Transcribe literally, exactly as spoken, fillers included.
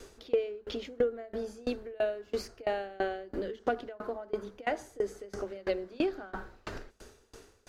qui, est, qui joue l'homme invisible jusqu'à... Je crois qu'il est encore en dédicace, c'est ce qu'on vient de me dire.